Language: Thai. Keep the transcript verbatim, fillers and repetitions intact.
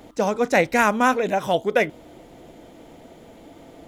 จอร์จก็ใจกล้ามากเลยนะขอกูแต่ง